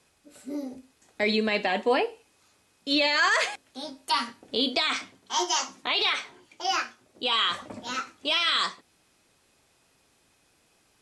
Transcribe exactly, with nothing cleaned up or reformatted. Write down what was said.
Are you my bad boy? Yeah? Ida. Ida. Ida. Ida. Yeah. Yeah. Yeah. Yeah.